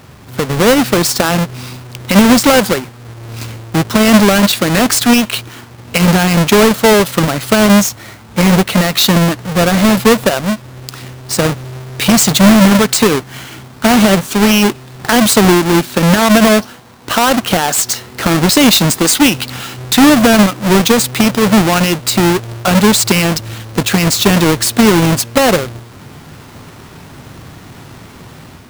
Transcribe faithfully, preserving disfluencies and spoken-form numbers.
for the very first time, and it was lovely. We planned lunch for next week, and I am joyful for my friends and the connection that I have with them. So, piece of journey number two. I had three absolutely phenomenal podcast conversations this week. Two of them were just people who wanted to understand the transgender experience better.